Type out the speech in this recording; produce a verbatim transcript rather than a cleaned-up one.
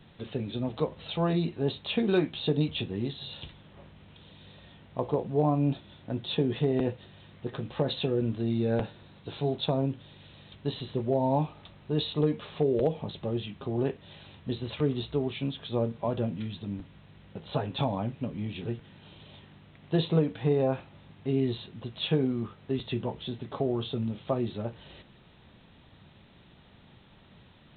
the things, and I've got three, there's two loops in each of these. I've got one and two here, the compressor and the uh, the full tone. This is the wah. This loop four, I suppose you'd call it, is the three distortions, because I, I don't use them at the same time, not usually. This loop here is the two, these two boxes, the chorus and the phaser.